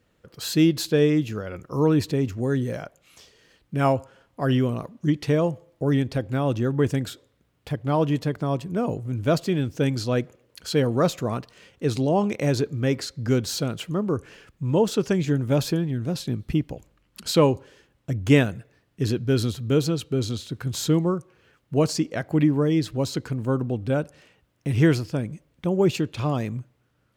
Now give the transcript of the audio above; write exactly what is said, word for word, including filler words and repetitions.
at the seed stage, you're at an early stage, where are you at? Now, are you on a retail or are you in technology? Everybody thinks technology, technology. No, investing in things like, say, a restaurant, as long as it makes good sense. Remember, most of the things you're investing in, you're investing in people. So again, is it business to business, business to consumer? What's the equity raise? What's the convertible debt? And here's the thing, don't waste your time